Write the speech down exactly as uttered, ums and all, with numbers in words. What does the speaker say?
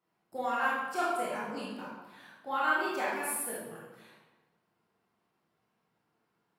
寒人足侪人喂饱，寒人你食较爽嘛。